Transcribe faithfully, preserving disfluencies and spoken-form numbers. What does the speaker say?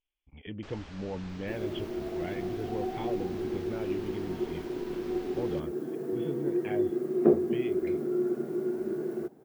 it becomes more manageable, right? Because more palatable, because now you're beginning to see, hold on, this isn't as big